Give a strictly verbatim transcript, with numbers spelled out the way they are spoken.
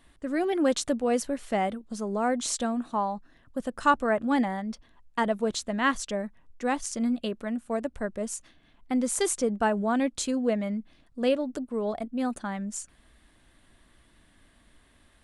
The room in which the boys were fed was a large stone hall, with a copper at one end, out of which the master, dressed in an apron for the purpose, and assisted by one or two women, ladled the gruel at mealtimes.